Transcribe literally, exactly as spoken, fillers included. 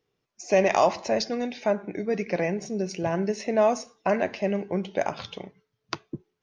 Seine Aufzeichnungen fanden über die Grenzen des Landes hinaus Anerkennung und Beachtung.